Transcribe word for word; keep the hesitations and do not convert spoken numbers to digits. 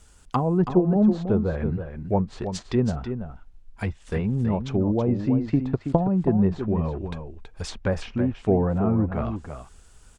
Our little monster then wants its dinner, a thing not always easy to find in this world, especially for an ogre.